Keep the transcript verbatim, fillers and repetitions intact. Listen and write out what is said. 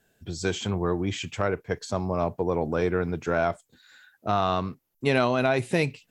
position where we should try to pick someone up a little later in the draft. Um, you know, and I think